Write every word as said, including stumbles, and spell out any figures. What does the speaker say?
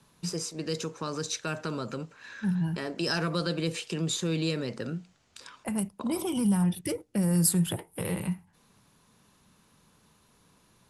Sesimi de çok fazla çıkartamadım. Hı hı. Yani bir arabada bile fikrimi söyleyemedim. Evet, nerelilerdi e, Zühre? E,